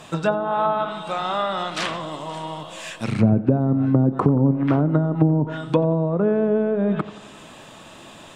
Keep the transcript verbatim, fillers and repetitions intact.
ردم مکن منمو باره